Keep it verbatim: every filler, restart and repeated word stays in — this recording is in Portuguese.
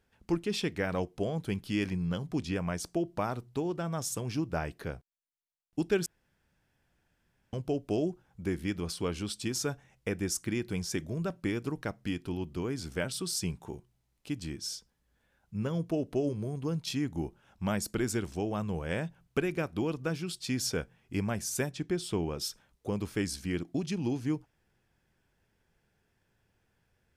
porque chegara ao ponto em que ele não podia mais poupar toda a nação judaica. O terceiro não poupou, devido à sua justiça, é descrito em Segunda Pedro, capítulo dois, verso cinco, que diz: Não poupou o mundo antigo, mas preservou a Noé, pregador da justiça, e mais sete pessoas, quando fez vir o dilúvio,